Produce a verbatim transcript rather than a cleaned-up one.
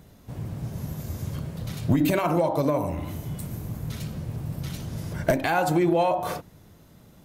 We cannot walk alone. And as we walk,